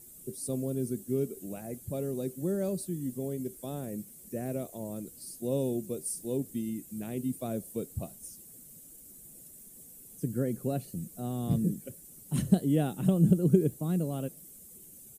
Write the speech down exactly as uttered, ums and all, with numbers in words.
if someone is a good lag putter, like where else are you going to find data on slow but slopey ninety-five foot putts? It's a great question. Um, yeah, I don't know that we would find a lot of